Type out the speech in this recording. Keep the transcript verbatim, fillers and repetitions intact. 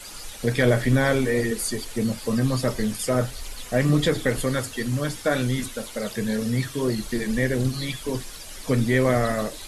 porque a la final, eh, si es que nos ponemos a pensar, hay muchas personas que no están listas para tener un hijo, y tener un hijo conlleva